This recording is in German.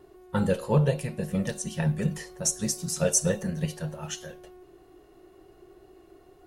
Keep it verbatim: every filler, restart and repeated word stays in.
An der Chordecke befindet sich ein Bild, das Christus als Weltenrichter darstellt.